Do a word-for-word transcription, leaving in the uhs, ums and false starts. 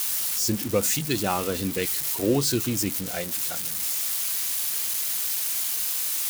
sind über viele Jahre hinweg große Risiken eingegangen.